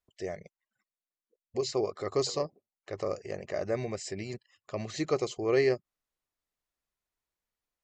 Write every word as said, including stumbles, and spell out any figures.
يعني. بص هو كقصة، كت... يعني كأداء ممثلين، كموسيقى تصويرية.